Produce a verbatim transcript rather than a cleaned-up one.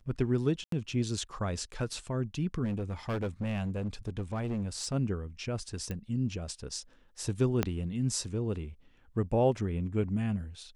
But the religion of Jesus Christ cuts far deeper into the heart of man than to the dividing asunder of justice and injustice, civility and incivility, ribaldry and good manners.